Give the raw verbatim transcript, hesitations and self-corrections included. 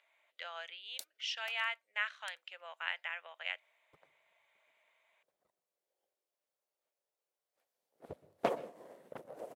داریم شاید نخواهیم که واقعا در واقعیت